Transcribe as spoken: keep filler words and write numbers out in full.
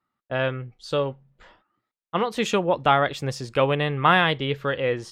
Um, so I'm not too sure what direction this is going in. My idea for it is